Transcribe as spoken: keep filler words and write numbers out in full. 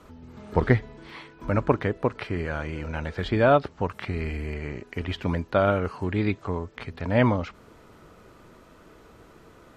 ¿Por qué? Bueno, ¿por qué? Porque hay una necesidad, porque el instrumental jurídico que tenemos